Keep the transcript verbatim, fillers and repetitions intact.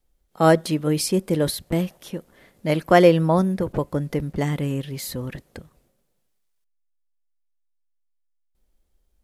Oggi voi siete lo specchio nel quale il mondo può contemplare il risorto.